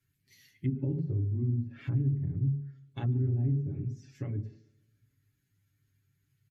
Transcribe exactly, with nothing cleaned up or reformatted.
It also rules Heineken under a license from its